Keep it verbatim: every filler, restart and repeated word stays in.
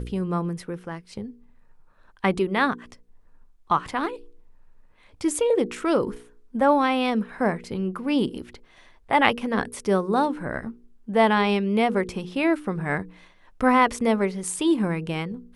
A few moments' reflection. I do not. Ought I? To say the truth, though I am hurt and grieved that I cannot still love her, that I am never to hear from her, perhaps never to see her again,